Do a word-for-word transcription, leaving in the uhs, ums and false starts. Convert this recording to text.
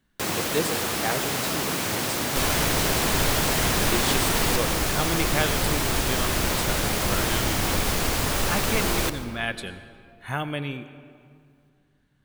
If this is a casualty, it's just look. How many casualties have been on this side right now? I can't even imagine how many